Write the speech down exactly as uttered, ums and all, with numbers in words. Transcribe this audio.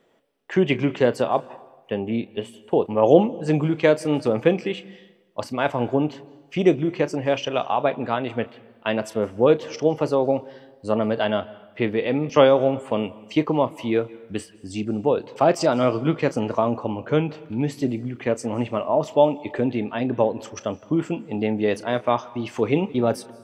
kühlt die Glühkerze ab, denn die ist tot. Und warum sind Glühkerzen so empfindlich? Aus dem einfachen Grund, viele Glühkerzenhersteller arbeiten gar nicht mit einer zwölf Volt Stromversorgung, sondern mit einer P W M-Steuerung von vier Komma vier bis sieben Volt. Falls ihr an eure Glühkerzen drankommen könnt, müsst ihr die Glühkerzen noch nicht mal ausbauen. Ihr könnt die im eingebauten Zustand prüfen, indem wir jetzt einfach, wie vorhin, jeweils